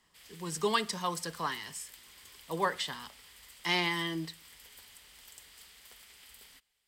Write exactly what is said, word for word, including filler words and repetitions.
was going to host a class, a workshop, and